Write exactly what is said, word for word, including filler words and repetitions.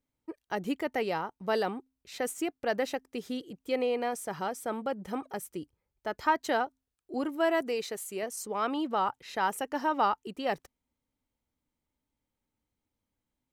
अधिकतया वलं शस्यप्रदशक्तिः इत्यनेन सह सम्बद्धम् अस्ति, तथा च उर्वरदेशस्य स्वामी वा शासकः वा इति अर्थः।